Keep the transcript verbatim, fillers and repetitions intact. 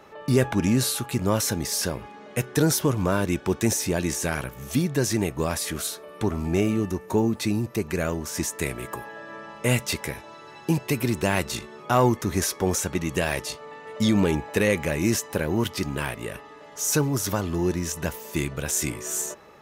E é por isso que nossa missão é transformar e potencializar vidas e negócios por meio do coaching integral sistêmico. Ética, integridade, autorresponsabilidade e uma entrega extraordinária são os valores da FEBRASIS.